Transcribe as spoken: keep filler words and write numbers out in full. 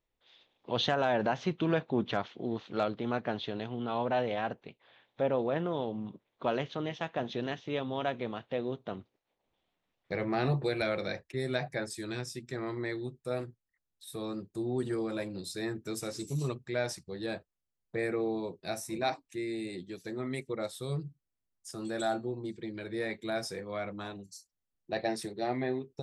O sea, la verdad, si tú lo escuchas, uf, la última canción es una obra de arte. Pero bueno, ¿cuáles son esas canciones así de Mora que más te gustan? Hermano, pues la verdad es que las canciones así que más me gustan son Tuyo, La Inocente, o sea, así como los clásicos ya. Pero así las que yo tengo en mi corazón son del álbum Mi Primer Día de Clases, o hermano. La canción que más me gusta